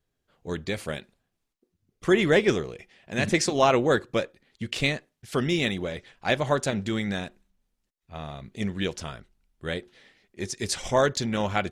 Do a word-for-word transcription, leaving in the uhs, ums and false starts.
or different pretty regularly. And that mm-hmm. takes a lot of work, but you can't, for me anyway, I have a hard time doing that um, in real time, right? It's it's hard to know how to